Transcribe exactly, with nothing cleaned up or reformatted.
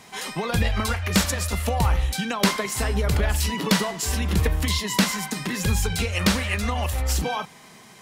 Well, I let my records testify. You know what they say about sleeping dogs, sleeping to fishes. This is the business of getting written off. Spy